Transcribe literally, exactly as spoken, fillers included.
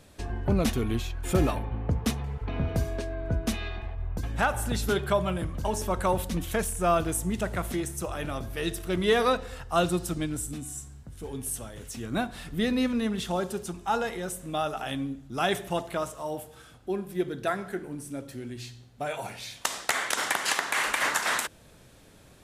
Und natürlich für lau. Herzlich willkommen im ausverkauften Festsaal des Mietercafés zu einer Weltpremiere, also zumindest für uns zwei jetzt hier. Ne? Wir nehmen nämlich heute zum allerersten Mal einen Live-Podcast auf und wir bedanken uns natürlich bei euch.